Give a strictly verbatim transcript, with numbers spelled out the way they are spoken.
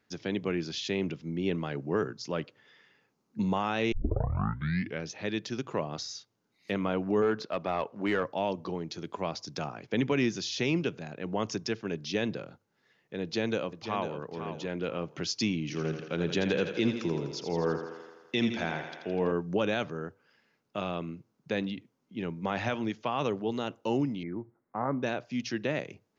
if anybody's ashamed of me and my words, like my as headed to the cross and my words about we are all going to the cross to die. If anybody is ashamed of that and wants a different agenda, an agenda of agenda power of or power. an agenda of prestige or an, an agenda of influence or impact or whatever, um, then you, you know, my Heavenly Father will not own you on that future day.